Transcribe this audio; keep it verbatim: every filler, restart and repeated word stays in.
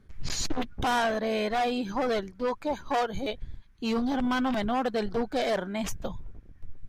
Su padre era hijo del duque Jorge y un hermano menor del duque Ernesto.